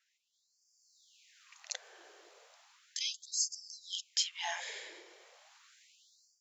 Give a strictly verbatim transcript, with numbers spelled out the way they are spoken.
Дай тебя.